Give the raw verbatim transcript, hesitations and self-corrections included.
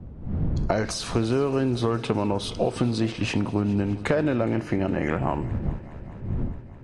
Als Friseurin sollte man aus offensichtlichen Gründen keine langen Fingernägel haben.